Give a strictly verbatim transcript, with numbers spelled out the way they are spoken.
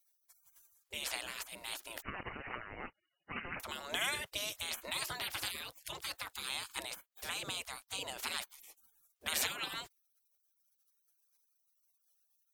Die is helaas in negentien... Maar nu, die is negenendertig jaar oud, komt uit Turkije en is twee meter eenenvijftig. Dus zo lang...